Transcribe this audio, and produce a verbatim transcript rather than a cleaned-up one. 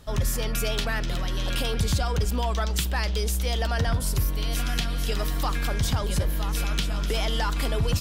Oh, the Sims ain't rhyme, no, I ain't. I came to show there's more, I'm expanding. Still I'm a lonesome. Give a fuck, I'm chosen. Bit of luck and a wish.